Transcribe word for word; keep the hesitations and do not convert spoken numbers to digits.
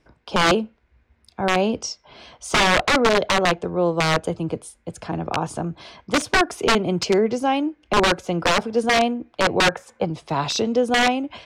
Okay. All right. So I really, I like the rule of odds. I think it's, it's kind of awesome. This works in interior design. It works in graphic design. It works in fashion design.